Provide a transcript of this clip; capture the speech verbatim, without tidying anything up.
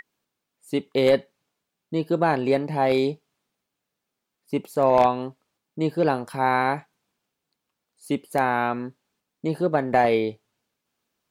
สิบเอ็ดนี่คือบ้านเรือนไทยสิบสองนี่คือหลังคาสิบสามนี่คือบันได